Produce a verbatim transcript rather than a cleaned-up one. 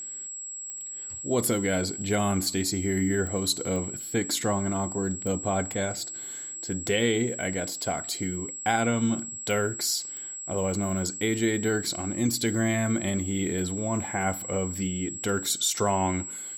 What's up, guys? John Stacy here, your host of Thick, Strong, and Awkward, the podcast. Today, I got to talk to Adam Dirks, otherwise known as A J Dirks on Instagram, and he is one half of the Dirks Strong